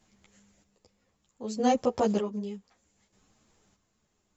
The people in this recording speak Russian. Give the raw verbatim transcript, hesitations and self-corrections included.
узнай поподробнее